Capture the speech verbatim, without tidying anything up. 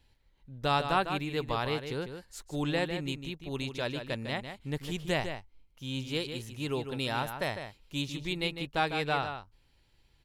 दादागिरी दे बारे च स्कूलै दी नीति पूरी चाल्ली कन्नै नखिद्ध ऐ की जे इसगी रोकने आस्तै किश बी नेईं कीता गेदा।